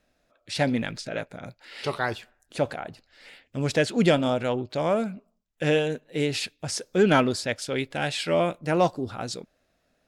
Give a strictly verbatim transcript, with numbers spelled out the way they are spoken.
semmi nem szerepel. Csak ágy. Csak ágy. Na most ez ugyanarra utal, és az önálló szexualitásra, de lakóházom.